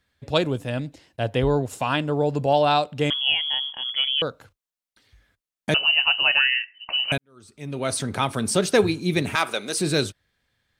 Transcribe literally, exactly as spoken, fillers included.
played with him that they were fine to roll the ball out game work. In the Western Conference, such that we even have them. This is as